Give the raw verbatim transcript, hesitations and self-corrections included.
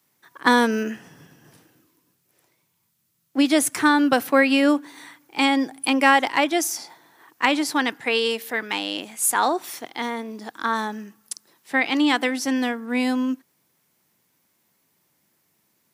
Um, we just come before you, and and God, I just I just want to pray for myself and um, for any others in the room